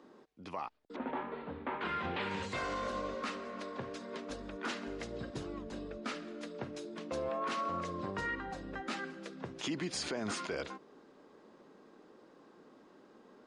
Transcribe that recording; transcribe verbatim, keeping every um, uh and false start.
два. Kibitz Fenster.